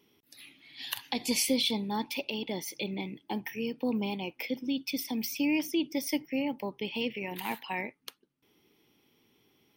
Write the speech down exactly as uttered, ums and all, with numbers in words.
A decision not to aid us in an agreeable manner could lead to some seriously disagreeable behavior on our part.